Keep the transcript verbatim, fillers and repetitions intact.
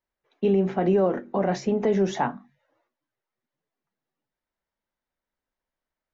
I l'inferior o recinte jussà.